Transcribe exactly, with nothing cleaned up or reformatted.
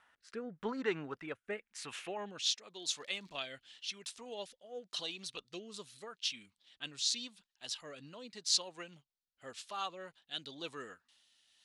Still bleeding with the effects of former struggles for empire, she would throw off all claims but those of virtue, and receive as her anointed sovereign her father and deliverer.